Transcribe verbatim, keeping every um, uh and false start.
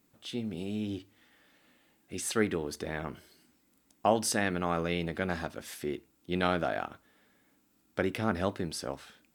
Jimmy. He's three doors down. Old Sam and Eileen are going to have a fit. You know they are. But he can't help himself.